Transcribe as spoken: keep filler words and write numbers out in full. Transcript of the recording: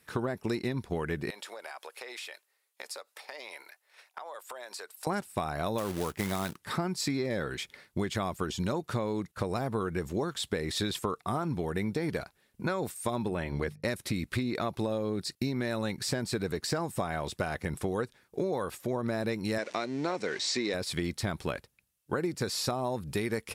correctly imported into an application. It's a pain. Our friends at Flatfile are working on Concierge, which offers no-code, collaborative workspaces for onboarding data. No fumbling with F T P uploads, emailing sensitive Excel files back and forth, or formatting yet another C S V template. Ready to solve data